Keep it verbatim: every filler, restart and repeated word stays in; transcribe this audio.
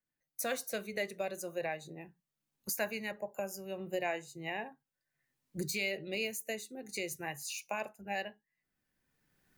coś, co widać bardzo wyraźnie. Ustawienia pokazują wyraźnie, gdzie my jesteśmy, gdzie jest nasz partner,